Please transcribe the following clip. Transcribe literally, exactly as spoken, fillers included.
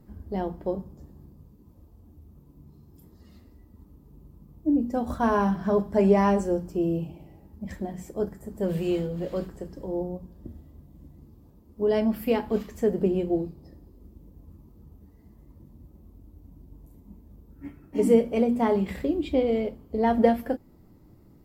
להרפות. ומתוך ההרפיה הזאת נכנס עוד קצת אוויר ועוד קצת אור. ואולי מופיע עוד קצת בהירות. וזה, אלה תהליכים שלאו דווקא